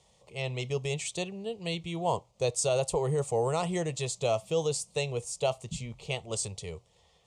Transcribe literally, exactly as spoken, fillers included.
and maybe you'll be interested in it, maybe you won't. That's uh, that's what we're here for. We're not here to just uh, fill this thing with stuff that you can't listen to.